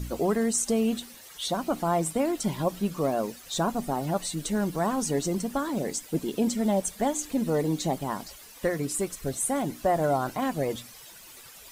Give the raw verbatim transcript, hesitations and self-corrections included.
the orders stage, Shopify's there to help you grow. Shopify helps you turn browsers into buyers with the internet's best converting checkout. thirty-six percent better on average